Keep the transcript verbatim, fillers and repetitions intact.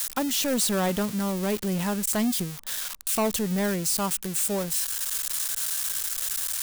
I'm sure, sir, I don't know rightly how to thank you, faltered Mary softly forth.